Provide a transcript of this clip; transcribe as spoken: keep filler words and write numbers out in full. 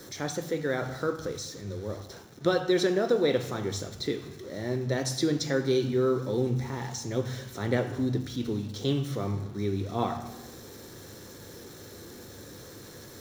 tries to figure out her place in the world. But there's another way to find yourself too, and that's to interrogate your own past, you know, find out who the people you came from really are.